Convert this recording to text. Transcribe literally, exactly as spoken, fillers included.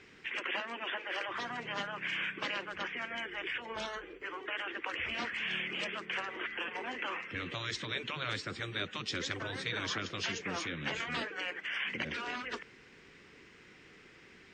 Lo que sabemos, nos han desalojado, han llegado varias dotaciones del SUMA, de bomberos, de policía, y es lo que sabemos por el momento. Pero todo esto dentro de la estación de Atocha se han producido esas dos explosiones. En un andén.